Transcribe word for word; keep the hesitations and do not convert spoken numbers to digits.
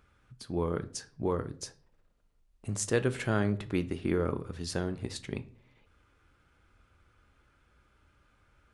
It's words, words. Instead of trying to be the hero of his own history,